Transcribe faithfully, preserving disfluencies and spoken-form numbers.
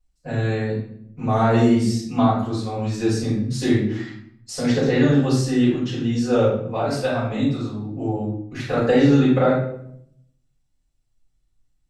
é, mais macros, vamos dizer assim. Ou seja, são estratégias onde você utiliza várias ferramentas, o, o, estratégias ali para